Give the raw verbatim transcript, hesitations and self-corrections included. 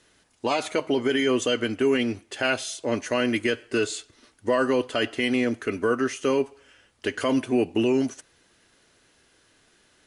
Last couple of videos I've been doing tests on trying to get this Vargo titanium converter stove to come to a bloom.